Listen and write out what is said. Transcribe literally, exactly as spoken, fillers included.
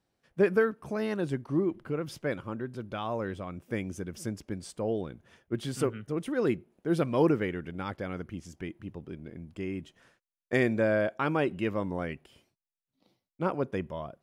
Their, their clan as a group could have spent hundreds of dollars on things that have since been stolen, which is so, mm-hmm. so it's really, there's a motivator to knock down other pieces people engage. And uh, I might give them like, not what they bought,